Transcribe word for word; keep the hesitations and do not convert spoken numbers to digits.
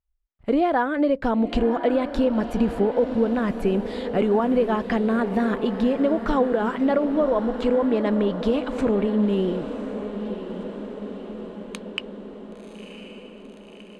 Riera nirikamukirwo ria kimatirifu ukuona ati riũa nirigakana thaa ingi nigukaura na rũhuho rwamũkĩrwo miena mingi bũrũri-inĩ.